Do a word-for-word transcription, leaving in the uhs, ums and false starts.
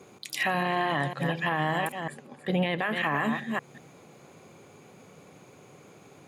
ค่ะคุณนภัสเป็นยังไงบ้างคะ